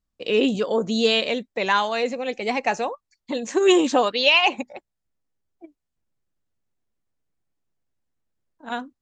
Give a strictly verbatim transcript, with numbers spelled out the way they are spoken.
Ey, yo odié el pelado ese con el que ella se casó. El suyo, lo odié. Ah.